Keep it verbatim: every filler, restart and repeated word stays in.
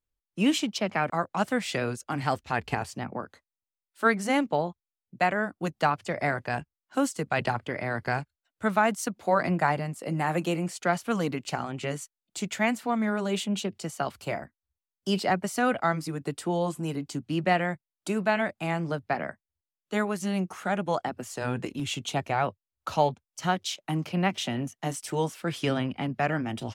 you should check out our other shows on Health Podcast Network. For example, Better with Doctor Erica, hosted by Doctor Erica, provides support and guidance in navigating stress-related challenges to transform your relationship to self-care. Each episode arms you with the tools needed to be better, do better, and live better. There was an incredible episode that you should check out called Touch and Connections as Tools for Healing and Better Mental